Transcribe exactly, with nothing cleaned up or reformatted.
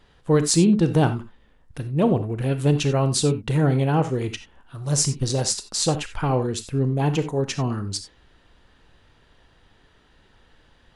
for it seemed to them that no one would have ventured on so daring an outrage unless he possessed such powers through magic or charms.